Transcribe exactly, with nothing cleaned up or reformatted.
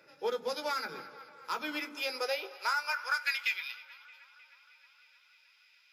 ஒரு பொதுவானது. அபிவிருத்தி என்பதை நாங்கள் புறக்கணிக்கவில்லை.